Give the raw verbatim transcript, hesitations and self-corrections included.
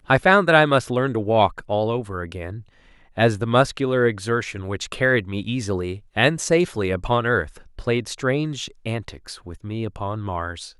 I found that I must learn to walk all over again, as the muscular exertion which carried me easily and safely upon Earth played strange antics with me upon Mars.